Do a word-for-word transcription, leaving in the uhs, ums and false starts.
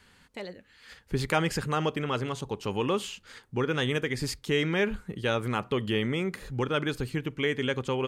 Θέλετε. Φυσικά μην ξεχνάμε ότι είναι μαζί μας ο Κοτσόβολος. Μπορείτε να γίνετε κι εσείς gamer για δυνατό gaming. Μπορείτε να μπείτε στο here to play τελεία κοτσόβολος